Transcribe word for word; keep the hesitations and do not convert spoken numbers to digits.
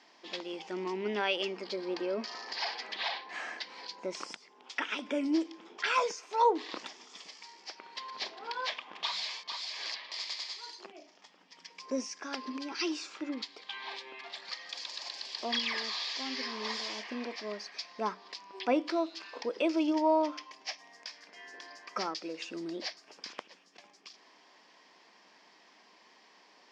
I believe the moment I ended the video, this guy gave me ice float. This guy gave me ice fruit. Um, I can't remember. I think it was, yeah, Biker, whoever you are. God bless you, mate.